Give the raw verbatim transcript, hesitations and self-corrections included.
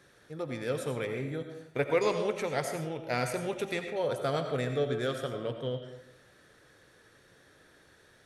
Haciendo videos sobre ello. Recuerdo mucho, hace, mu- hace mucho tiempo estaban poniendo videos a lo loco